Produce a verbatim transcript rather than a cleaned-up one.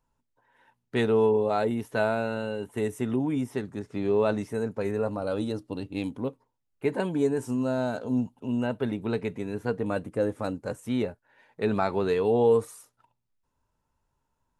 Pero ahí está C S. Lewis, el que escribió Alicia en el País de las Maravillas, por ejemplo, que también es una, un- una película que tiene esa temática de fantasía. El Mago de Oz.